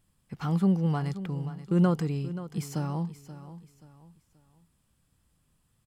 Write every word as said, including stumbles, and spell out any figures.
방송국만의 또 은어들이 있어요.